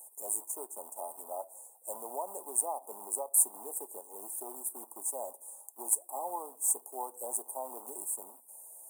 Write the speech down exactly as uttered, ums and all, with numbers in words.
as a church I'm talking about. And the one that was up, and was up significantly, thirty-three percent, was our support as a congregation